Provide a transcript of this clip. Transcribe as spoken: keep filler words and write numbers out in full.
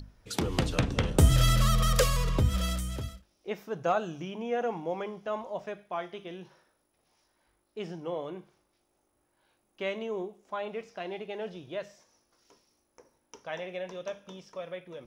इसमें मचाते हैं। If the linear momentum of a particle is known, can you find its kinetic energy? Yes, kinetic energy होता है p square by to m।